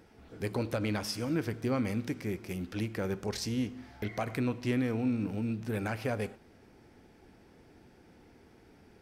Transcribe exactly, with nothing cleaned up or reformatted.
de contaminación efectivamente que, que implica. De por sí el parque no tiene un, un drenaje adecuado.